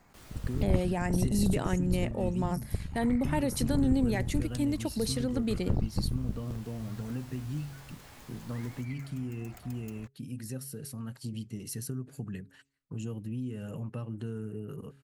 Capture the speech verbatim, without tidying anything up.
Ee, yani iyi bir anne olman. Yani bu her açıdan önemli. Yani çünkü kendi çok başarılı biri. Dans, dans, dans le pays, dans le pays qui, est- qui, est- qui exerce son activité. C'est ça le problème. Aujourd'hui, euh, on parle de